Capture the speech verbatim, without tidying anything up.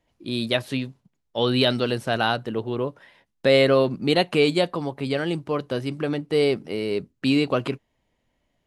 y ya estoy odiando la ensalada, te lo juro. Pero mira que ella como que ya no le importa, simplemente eh, pide cualquier